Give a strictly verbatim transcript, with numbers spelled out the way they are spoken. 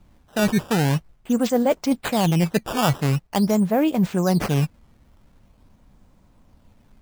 thirty-four. He was elected chairman of the party, and then very influential.